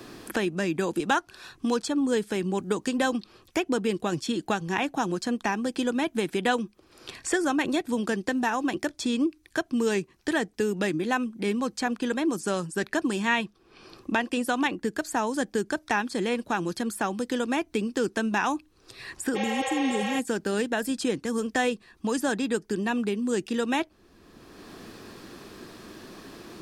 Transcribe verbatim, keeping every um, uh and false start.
phẩy bảy độ Vĩ Bắc, một trăm mười phẩy một độ Kinh Đông, cách bờ biển Quảng Trị, Quảng Ngãi khoảng một trăm tám mươi ki lô mét về phía đông. Sức gió mạnh nhất vùng gần tâm bão mạnh cấp chín, cấp mười, tức là từ bảy mươi lăm đến một trăm ki lô mét một giờ, giật cấp mười hai. Bán kính gió mạnh từ cấp sáu, giật từ cấp tám trở lên khoảng một trăm sáu mươi ki lô mét tính từ tâm bão. Dự báo trong mười hai giờ tới, bão di chuyển theo hướng Tây, mỗi giờ đi được từ năm đến mười ki lô mét.